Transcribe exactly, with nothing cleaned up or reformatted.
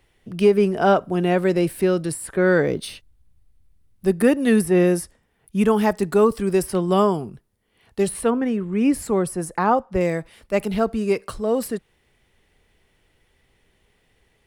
giving up whenever they feel discouraged. The good news is you don't have to go through this alone. There's so many resources out there that can help you get closer